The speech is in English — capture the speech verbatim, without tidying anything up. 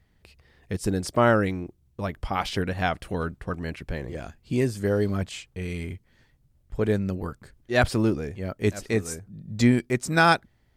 It's an inspiring like posture to have toward toward miniature painting. Yeah, he is very much a put in the work. Yeah, absolutely. Yeah, it's absolutely. it's do it's not